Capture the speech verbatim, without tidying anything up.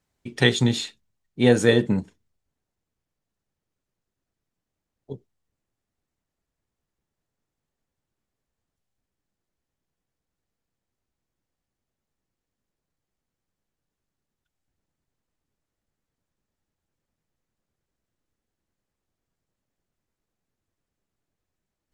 technisch eher selten.